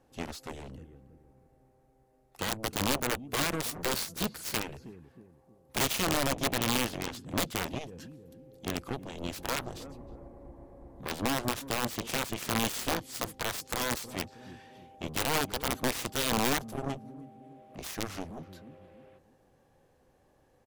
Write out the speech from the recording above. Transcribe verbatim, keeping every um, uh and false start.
и расстояния. Как бы то ни было, парус достиг цели. Причина его гибели неизвестна. Метеорит или крупная неисправность. Возможно, что он сейчас еще несется в пространстве, и герои, которых мы считаем мертвыми, еще живут.